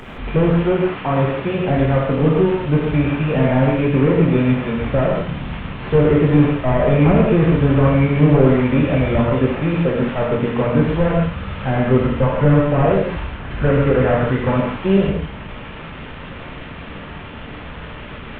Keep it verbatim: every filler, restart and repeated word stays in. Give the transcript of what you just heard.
close this on a screen, and you have to go to this P C and navigate where the game is being installed. So if it is, uh, in my case, it is on new O M D and a local screen, so I just have to click on this one and go to Software Files. From here I have to click on Steam.